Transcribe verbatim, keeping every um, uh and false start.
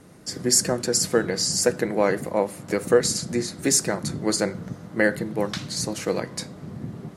Viscountess Furness, second wife of the first Viscount, was an American-born socialite.